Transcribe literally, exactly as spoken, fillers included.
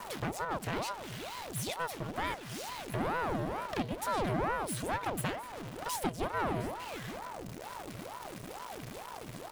dans son étage. Si je me trompe pas, elle était souvent comme ça. C'est-à-dire...